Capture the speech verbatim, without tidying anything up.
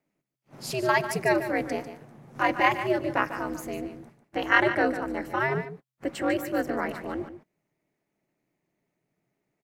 She'd like to go for a dip. I bet he'll be back home soon. They had a goat on their farm. The choice was the right one.